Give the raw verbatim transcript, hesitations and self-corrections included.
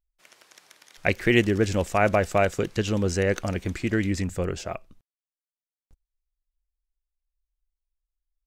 I created the original five by five foot digital mosaic on a computer using Photoshop.